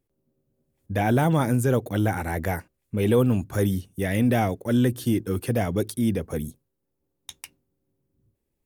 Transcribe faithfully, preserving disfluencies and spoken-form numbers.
Da alama an zira ƙwallo a raga mai launin fari yayin da ƙwallo ke ɗauke da baƙi da fari.